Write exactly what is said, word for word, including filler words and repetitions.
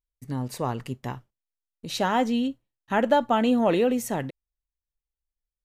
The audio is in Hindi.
नाल सवाल किया। शाह जी, हड़ दा पानी हौली हौली साडे